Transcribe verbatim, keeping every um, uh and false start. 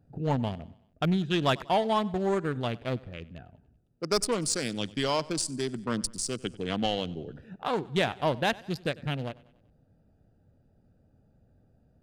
warm on them. I'm usually like all on board or like, okay, no. But that's what I'm saying. Like The Office and David Brent specifically, I'm all on board. Oh, yeah. Oh, that's just that kind of like,